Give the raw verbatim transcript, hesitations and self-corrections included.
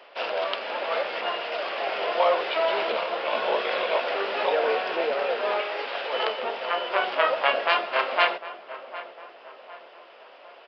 Why would you do that? Yeah, we, we are.